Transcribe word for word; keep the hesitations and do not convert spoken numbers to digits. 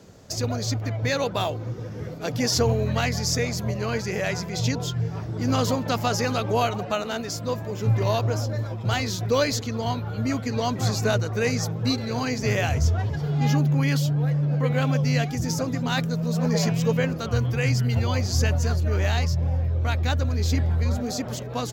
Esse é o município de Perobal. Aqui são mais de seis milhões de reais investidos e nós vamos estar fazendo agora no Paraná, nesse novo conjunto de obras, mais dois mil quilômetros de estrada, três bilhões de reais. E junto com isso, o programa de aquisição de máquinas nos municípios. O governo está dando três milhões e setecentos mil reais para cada município, porque os municípios possam